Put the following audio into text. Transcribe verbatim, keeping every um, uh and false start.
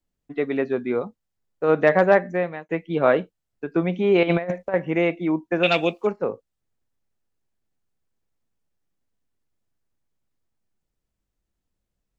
টেবিলে যদিও। তো দেখা যাক যে ম্যাচে কি হয়। তো তুমি কি এই ম্যাচটা ঘিরে কি উত্তেজনা বোধ করছো?